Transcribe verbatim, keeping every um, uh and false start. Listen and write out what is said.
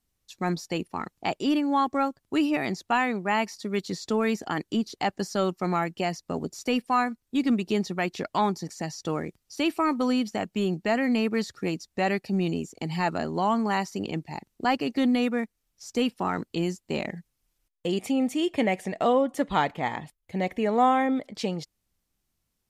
from State Farm. At Eating While Broke, we hear inspiring rags to riches stories on each episode from our guests, but with State Farm, you can begin to write your own success story. State Farm believes that being better neighbors creates better communities and have a long-lasting impact. Like a good neighbor, State Farm is there. A T and T connects an ode to podcasts. Connect the alarm, change